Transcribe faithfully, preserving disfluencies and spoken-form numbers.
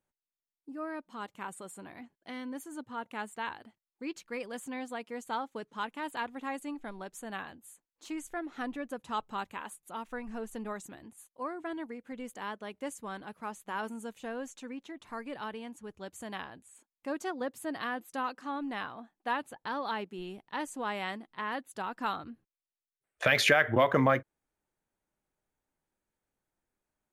You're a podcast listener, and this is a podcast ad. Reach great listeners like yourself with podcast advertising from Libsyn Ads. Choose from hundreds of top podcasts offering host endorsements, or run a reproduced ad like this one across thousands of shows to reach your target audience with Libsyn Ads. Go to libsyn ads dot com now. That's L I B S Y N ads dot com. Thanks, Jack. Welcome, Mike.